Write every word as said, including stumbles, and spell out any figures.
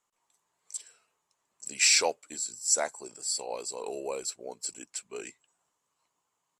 The shop is exactly the size I always wanted it to be.